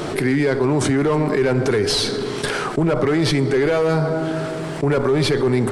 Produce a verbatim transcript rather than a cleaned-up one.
Escribía con un fibrón, eran tres. Una provincia integrada, una provincia con inclusión.